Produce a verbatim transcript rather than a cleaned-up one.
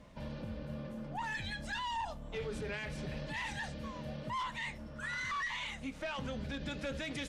What did you do? It was an accident. Jesus fucking Christ! He fell. The, the, the, the thing just